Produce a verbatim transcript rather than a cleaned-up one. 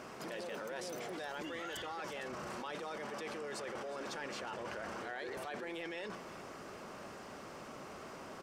You guys get arrested for that. I'm bringing a dog in. My dog in particular is like a bull in a china shop. Okay. All right. If I bring him in,